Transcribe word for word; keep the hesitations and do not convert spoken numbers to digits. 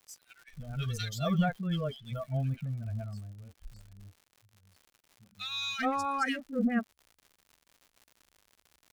Yeah, that was, that was actually like the only thing that I had on my list. Oh, I just have